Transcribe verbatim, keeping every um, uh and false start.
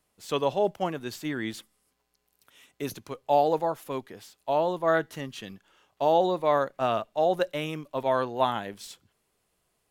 So the whole point of this series is to put all of our focus, all of our attention, all of our, uh, all the aim of our lives